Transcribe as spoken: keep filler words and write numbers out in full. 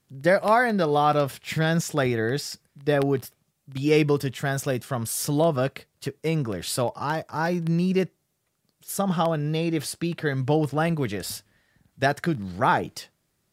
there aren't a lot of translators that would be able to translate from Slovak to English. So I, I needed somehow a native speaker in both languages that could write